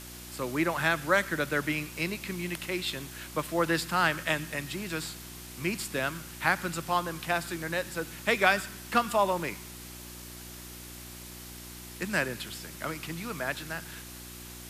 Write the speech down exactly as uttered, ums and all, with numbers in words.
So we don't have record of there being any communication before this time. And, and Jesus meets them, happens upon them casting their net, and says, hey guys, come follow me. Isn't that interesting? I mean, can you imagine that?